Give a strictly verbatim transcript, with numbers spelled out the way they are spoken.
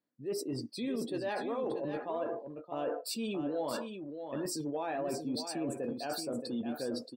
This is due this to is that due row. To I'm going to call it, I'm gonna call it uh, T one. Uh, T one. And this is why I like to use T instead of F sub T, because